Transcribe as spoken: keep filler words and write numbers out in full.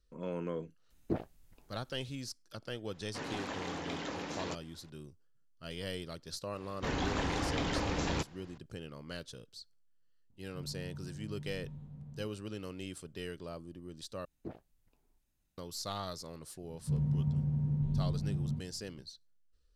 I don't know. But I think he's. I think what Jason Kidd is doing what Carlisle used to do. Like, hey, like the starting lineup really is really dependent on matchups. You know what I'm saying? Because if you look at, there was really no need for Derek Lively to really start. No size on the floor for Brooklyn. Tallest nigga was Ben Simmons.